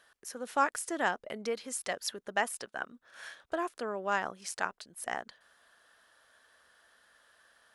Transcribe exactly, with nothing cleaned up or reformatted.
So the fox stood up and did his steps with the best of them, but after a while he stopped and said,